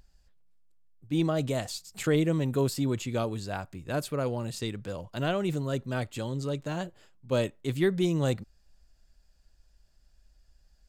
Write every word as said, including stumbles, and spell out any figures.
Be my guest. Trade him and go see what you got with Zappe. That's what I want to say to Bill. And I don't even like Mac Jones like that. But if you're being like